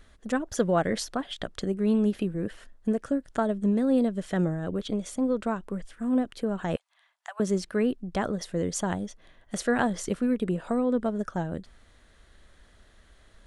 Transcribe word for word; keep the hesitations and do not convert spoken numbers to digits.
The drops of water splashed up to the green leafy roof, and the clerk thought of the million of ephemera which in a single drop were thrown up to a height that was as great, doubtless for their size, as for us if we were to be hurled above the clouds.